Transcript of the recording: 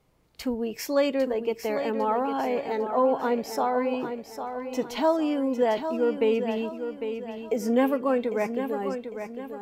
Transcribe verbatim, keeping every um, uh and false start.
Two weeks later, Two they get their later, M R I, their and M R I, oh, I'm sorry, oh, I'm sorry to tell you that your baby, your baby is never going to recognize.